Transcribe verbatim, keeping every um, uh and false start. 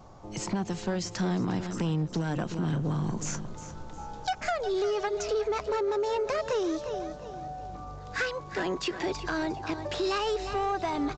It's not the first time I've cleaned blood off my walls. You can't leave until you've met my mummy and daddy. I'm going to put on a play for them.